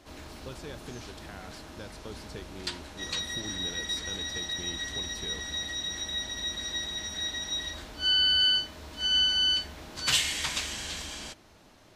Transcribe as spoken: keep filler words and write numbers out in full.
Let's say I finish a task that's supposed to take me, you know, forty minutes, and it takes me twenty-two.